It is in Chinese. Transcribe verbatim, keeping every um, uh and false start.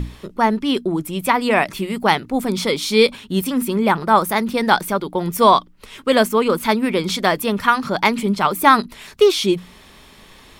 关闭五级加利尔体育馆部分设施，已进行两到三天的消毒工作。为了所有参与人士的健康和安全着想，第十